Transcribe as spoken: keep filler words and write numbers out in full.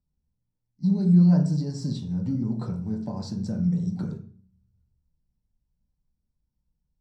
因为冤案这件事情呢，就有可能会发生在每一个人